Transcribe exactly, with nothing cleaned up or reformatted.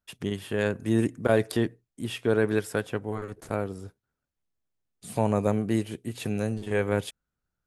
Bir işe, bir belki iş görebilir saça boya tarzı. Sonradan bir içinden cevher